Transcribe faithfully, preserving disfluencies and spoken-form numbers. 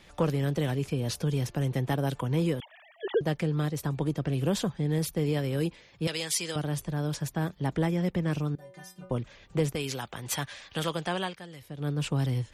Coordinó entre Galicia y Asturias para intentar dar con ellos. Da que el mar está un poquito peligroso en este día de hoy y habían sido arrastrados hasta la playa de Penarronda en Castropol desde Isla Pancha. Nos lo contaba el alcalde Fernando Suárez.